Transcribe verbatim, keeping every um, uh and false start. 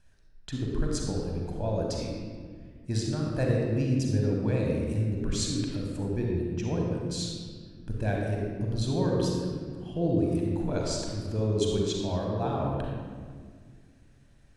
to the principle of equality is not that it leads men away in the pursuit of forbidden enjoyments, but that it absorbs them wholly in quest of those which are allowed.